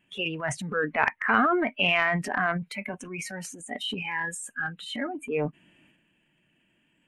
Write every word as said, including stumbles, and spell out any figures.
katie westenberg dot com and um, check out the resources that she has um, to share with you.